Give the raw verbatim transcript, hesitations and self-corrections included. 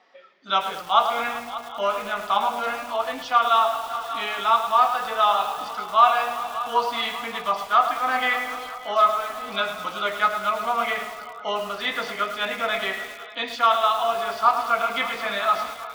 जनाब इस्तेमाल करें और इन्हें तामम करें और इंशाअल्लाह लाखबार का जरा इस्तकबाल है वो सी पिंड बस प्राप्त करेंगे और मौजूदा क्या करेंगे और मजीद असी गलतियाँ नहीं करेंगे इंशाअल्लाह। और जो साथ साढ़े अगे पीछे ने